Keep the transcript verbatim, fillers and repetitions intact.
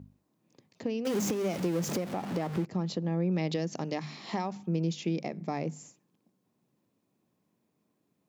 Clinics say that they will step up their precautionary measures on their health ministry advice